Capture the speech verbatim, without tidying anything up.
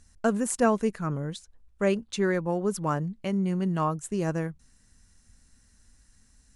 Of the stealthy comers, Frank Cheeryble was one and Newman Noggs the other.